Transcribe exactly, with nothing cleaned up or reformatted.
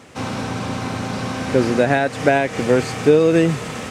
because of the hatchback, the versatility.